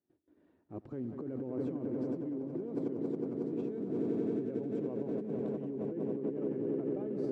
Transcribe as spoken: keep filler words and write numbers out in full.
Après une collaboration avec Stevie Wonder sur Superstition et l'aventure avortée d'un trio belge